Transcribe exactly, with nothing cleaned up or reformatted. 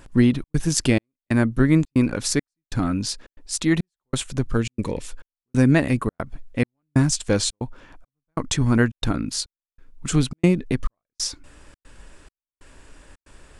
Reed, with his gang and a brigantine of sixty tons, steered his course for the Persian Gulf. They met a grab, a one-mast vessel of about two hundred tons, which was made a prize.